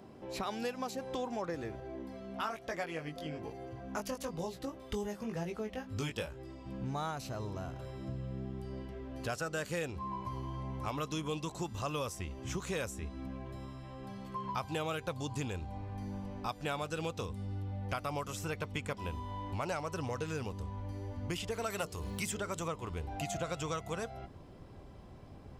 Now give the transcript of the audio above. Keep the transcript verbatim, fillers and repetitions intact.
সামনের মাসে তোর মডেলের আর একটা গাড়ি আমি কিনবো। আচ্ছা আচ্ছা বলতো তোর এখন গাড়ি কয়টা? দুইটা। মাশাআল্লাহ। চাচা দেখেন, আমরা দুই বন্ধু খুব ভালো আছি, সুখে আছি। আপনি আমার একটা বুদ্ধি নেন, আপনি আমাদের মতো টাটা মোটরসের একটা পিক আপ নেন, মানে আমাদের মডেলের মতো। বেশি টাকা লাগে না তো, কিছু টাকা জোগাড় করবেন, কিছু টাকা জোগাড় করে